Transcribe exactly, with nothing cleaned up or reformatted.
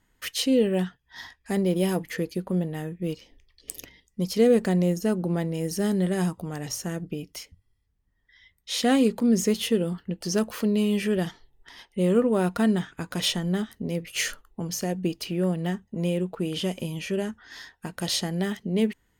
kukirira kandi eri aha bicweka ikumi na bibiri. Nikireebeka neeza kuguma neezaanira aha kumara sabiiti. Shaaha ikumi z'ekiro nituza kufuna enjura reero orwakana akashana n'ebicu omu sabiiti yoona n'erikwija enjura akashana n'ebicu.